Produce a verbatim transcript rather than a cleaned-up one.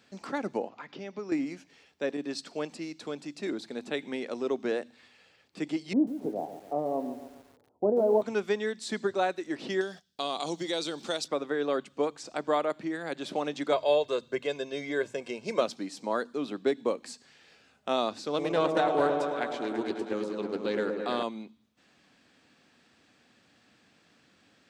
Incredible. I can't believe that it is twenty twenty-two. It's going to take me a little bit to get used to that. Um, well, anyway, welcome to Vineyard. Super glad that you're here. Uh, I hope you guys are impressed by the very large books I brought up here. I just wanted you all to begin the new year thinking, he must be smart. Those are big books. Uh, so let me know if that worked. Actually, we'll get to those a little bit later. Um,